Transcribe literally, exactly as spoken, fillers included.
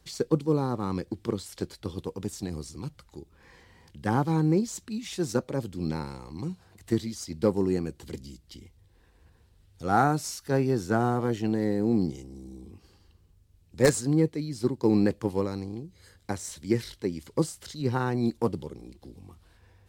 když se odvoláváme uprostřed tohoto obecného zmatku, dává nejspíše zapravdu nám, kteří si dovolujeme tvrditi. Láska je závažné umění. Vezměte ji z rukou nepovolaných a svěřte ji v ostříhání odborníkům.